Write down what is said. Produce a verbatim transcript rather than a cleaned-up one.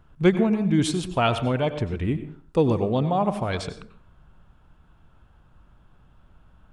Big one induces plasmoid activity, the little one modifies it.